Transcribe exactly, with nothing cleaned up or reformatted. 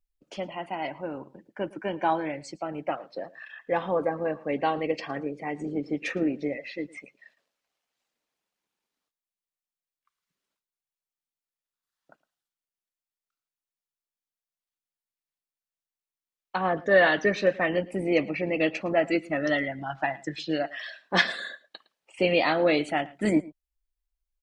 天塌下来也会有个子更高的人去帮你挡着，然后我再会回到那个场景下继续去处理这件事情。啊，对啊，就是反正自己也不是那个冲在最前面的人嘛，反正就是，啊，心里安慰一下自己。